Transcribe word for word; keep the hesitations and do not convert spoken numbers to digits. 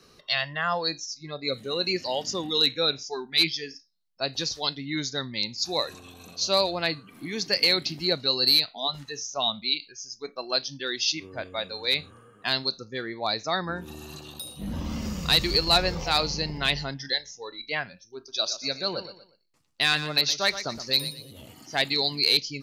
And now it's, you know, the ability is also really good for mages that just want to use their main sword. So when I use the A O T D ability on this zombie, this is with the legendary sheep cut by the way, and with the very wise armor, I do eleven thousand nine hundred forty damage with just the ability. And when I strike something, so I do only eighteen